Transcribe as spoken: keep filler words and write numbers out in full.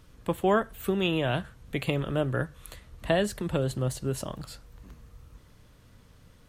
Before Fumiya became a member, Pez composed most of the songs.